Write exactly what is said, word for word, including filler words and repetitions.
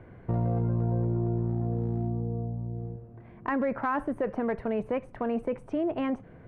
Embry Cross is September twenty-sixth, twenty sixteen, and